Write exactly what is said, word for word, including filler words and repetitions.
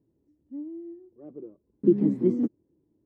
Wrap it up. Because this is